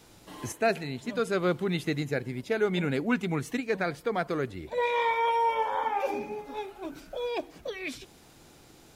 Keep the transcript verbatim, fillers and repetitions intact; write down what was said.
Stați liniștit, o să vă pun niște dinți artificiale, o minune. Ultimul strigăt al stomatologiei.